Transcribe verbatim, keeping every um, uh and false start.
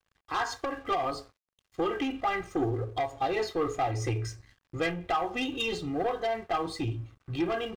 As per clause forty point four of I S four five six, when tau v is more than tau c given in